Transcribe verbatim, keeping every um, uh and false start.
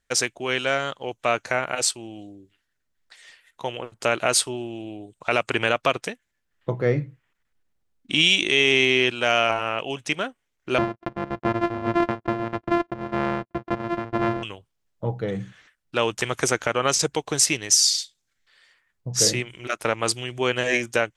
la secuela opaca a su, como tal, a su, a la primera parte. Ok. Y eh, la última, la uno, Ok, la última que sacaron hace poco en cines. ok. Sí, la trama es muy buena y da